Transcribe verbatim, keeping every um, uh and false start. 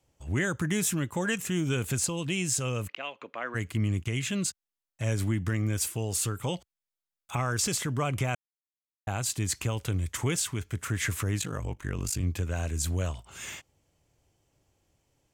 We are produced and recorded through the facilities of Calcopyrate Communications as we bring this full circle. Our sister broadcast is Kelton a Twist with Patricia Fraser. I hope you're listening to that as well.